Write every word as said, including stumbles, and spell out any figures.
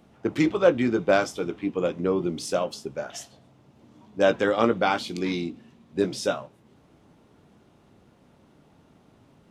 The people that do the best are the people that know themselves the best. That they're unabashedly themselves.